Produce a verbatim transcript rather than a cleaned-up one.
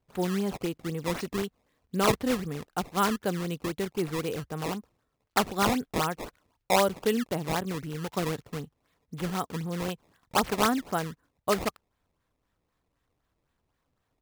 Punia state university نارتھرڈ میں Afghan communicator کے زیر اہتمام افغان آرٹ اور فلم تہوار میں بھی مقرر تھیں جہاں انہوں نے افغان فن اور